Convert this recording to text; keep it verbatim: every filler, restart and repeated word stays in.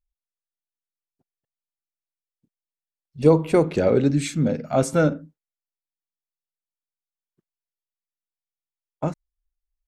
Yok yok ya, öyle düşünme. Aslında